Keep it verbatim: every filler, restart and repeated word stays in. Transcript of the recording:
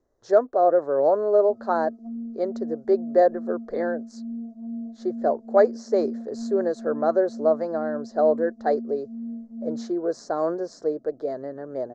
jump out of her own little cot into the big bed of her parents. She felt quite safe as soon as her mother's loving arms held her tightly, and she was sound asleep again in a minute.